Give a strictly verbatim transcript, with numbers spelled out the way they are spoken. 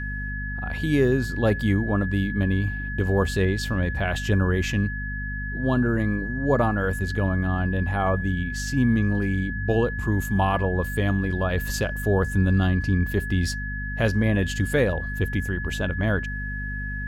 Uh, he is, like you, one of the many divorcees from a past generation, wondering what on earth is going on and how the seemingly bulletproof model of family life set forth in the nineteen fifties has managed to fail fifty-three percent of marriage.